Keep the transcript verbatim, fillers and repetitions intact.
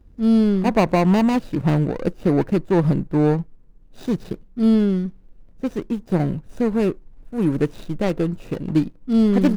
嗯，好宝宝，妈妈喜欢我，而且我可以做很多事情。嗯，这是一种社会赋予我的期待跟权利。嗯，它就是